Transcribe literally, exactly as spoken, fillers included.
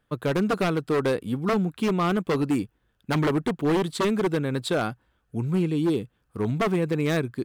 கடந்த காலத்தோட இவ்ளோ முக்கியமான பகுதி நம்மள விட்டு போயிருச்சேங்கறத நினைச்சா உண்மையிலேயே ரொம்ப வேதனையா இருக்கு.